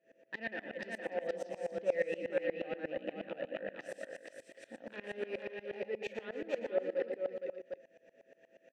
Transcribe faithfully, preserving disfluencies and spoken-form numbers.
I don't know, it just all is just very mind-boggling how it works. So. I, I've been trying to go with, go with, with